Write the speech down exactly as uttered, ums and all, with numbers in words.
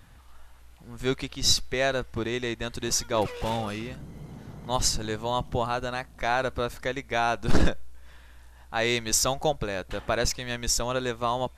Vamos ver o que que espera por ele aí dentro desse galpão aí. Nossa, levou uma porrada na cara pra ficar ligado. Aí, missão completa. Parece que minha missão era levar uma